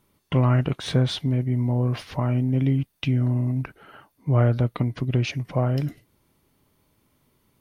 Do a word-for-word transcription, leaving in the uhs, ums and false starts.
Client access may be more finely tuned via the configuration file.